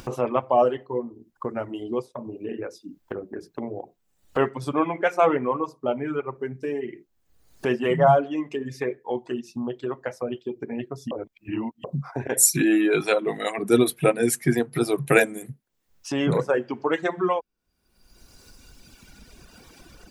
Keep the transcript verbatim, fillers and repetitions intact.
pasarla padre con, con amigos, familia y así. Creo que es como... Pero pues uno nunca sabe, ¿no? Los planes, de repente te llega alguien que dice, ok, sí me quiero casar y quiero tener hijos. Y... Sí, o sea, lo mejor de los planes es que siempre sorprenden. Sí, ¿no? O sea, y tú, por ejemplo...